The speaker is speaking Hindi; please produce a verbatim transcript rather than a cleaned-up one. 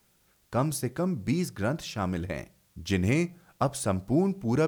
कम से कम बीस ग्रंथ शामिल हैं, जिन्हें अब संपूर्ण पूरब